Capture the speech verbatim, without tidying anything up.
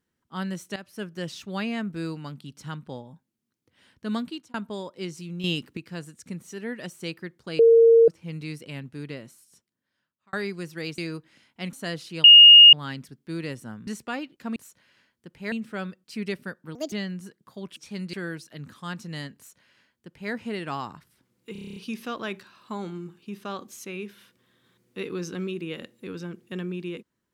on the steps of the Swayambhu Monkey Temple. The Monkey Temple is unique because it's considered a sacred place with Hindus and Buddhists. Hari was raised to and says she aligns with Buddhism. Despite coming the pair from two different religions, cultures, and continents, the pair hit it off. He felt like home. He felt safe. It was immediate. It was an, an immediate